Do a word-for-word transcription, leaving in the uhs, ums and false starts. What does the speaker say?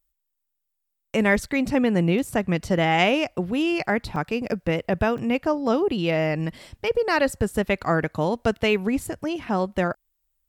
In our Screen Time in the News segment today, we are talking a bit about Nickelodeon. Maybe not a specific article, but they recently held their